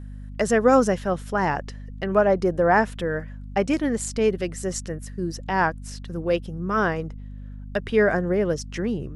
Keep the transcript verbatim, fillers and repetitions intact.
As I rose, I fell flat, and what I did thereafter, I did in a state of existence whose acts, to the waking mind, appear unreal as dreams.